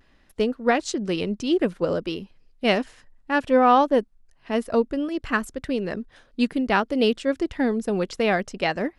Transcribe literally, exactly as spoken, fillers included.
think wretchedly indeed of Willoughby, if, after all that has openly passed between them, you can doubt the nature of the terms on which they are together.